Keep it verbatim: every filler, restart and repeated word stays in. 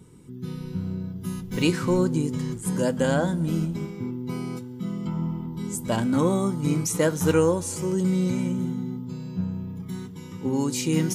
Приходит с годами, становимся взрослыми, учимся